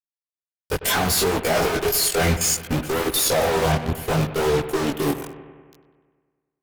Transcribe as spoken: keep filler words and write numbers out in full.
The council gathered its strength and drove Sauron from Dol Guldur.